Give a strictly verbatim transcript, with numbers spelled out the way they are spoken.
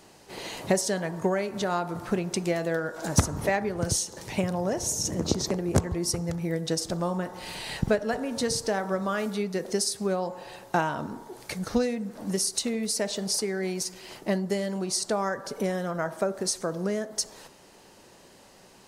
has done a great job of putting together uh, some fabulous panelists, and she's going to be introducing them here in just a moment. But let me just uh, remind you that this will um, conclude this two-session series, and then we start in on our focus for Lent